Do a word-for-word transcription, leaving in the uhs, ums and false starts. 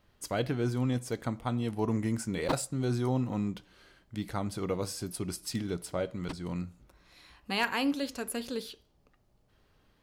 zweite Version jetzt der Kampagne. Worum ging es in der ersten Version und wie kam es, oder was ist jetzt so das Ziel der zweiten Version? Naja, eigentlich tatsächlich